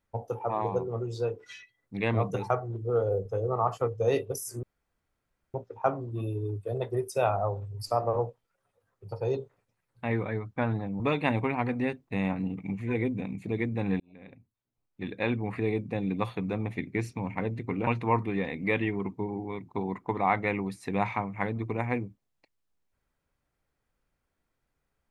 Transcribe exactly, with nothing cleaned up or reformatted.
نط الحبل ده اللي اه ملوش زي. جامد نط ده. الحبل ب- تقريبا عشر دقايق بس. نط الحبل كأنك جريت ساعة أو ساعة إلا ربع. متخيل؟ ايوه ايوه فعلا، يعني بالك يعني كل الحاجات ديت يعني مفيده جدا، مفيده جدا لل... للقلب، ومفيده جدا لضخ الدم في الجسم، والحاجات دي كلها قلت برضو يعني الجري وركوب وركوب العجل والسباحه والحاجات دي كلها حلوه.